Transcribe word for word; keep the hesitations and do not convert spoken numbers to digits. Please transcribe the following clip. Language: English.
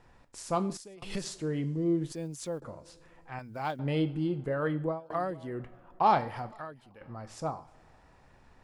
Some say history moves in circles, and that may be very well argued. I have argued it myself.